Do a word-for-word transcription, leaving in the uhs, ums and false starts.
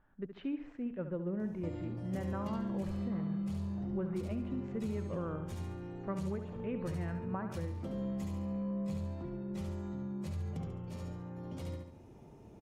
The chief seat of the lunar deity Nannar or Sin was the ancient city of Ur, from which Abraham migrated.